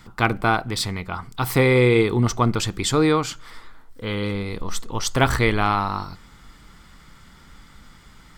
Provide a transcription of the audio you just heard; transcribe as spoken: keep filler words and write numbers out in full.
Carta de Séneca. Hace unos cuantos episodios eh, os, os traje la